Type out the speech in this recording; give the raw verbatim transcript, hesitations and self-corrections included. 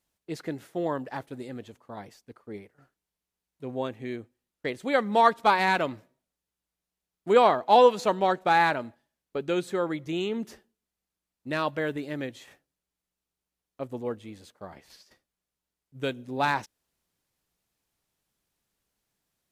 is conformed after the image of Christ, the Creator, the one who created us. We are marked by Adam. We are. All of us are marked by Adam. But those who are redeemed now bear the image of the Lord Jesus Christ, the last